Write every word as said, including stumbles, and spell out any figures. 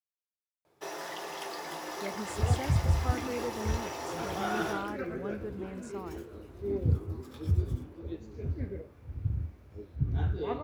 Yet his success was far greater than that, but only God and one good man saw it.